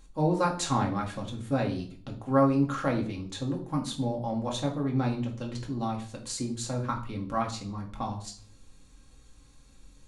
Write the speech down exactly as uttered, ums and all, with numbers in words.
All that time I felt a vague, a growing craving to look once more on whatever remained of the little life that seemed so happy and bright in my past.